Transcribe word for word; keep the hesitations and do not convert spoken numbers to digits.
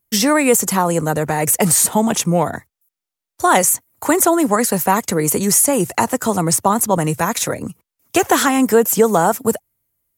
luxurious Italian leather bags, and so much more. Plus, Quince only works with factories that use safe, ethical, and responsible manufacturing. Get the high-end goods you'll love with